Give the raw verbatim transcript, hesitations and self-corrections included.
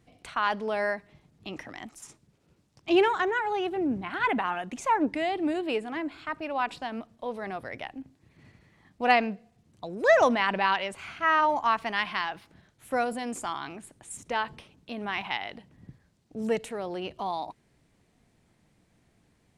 toddler increments. And you know, I'm not really even mad about it. These are good movies, and I'm happy to watch them over and over again. What I'm a little mad about is how often I have Frozen songs stuck in my head, literally all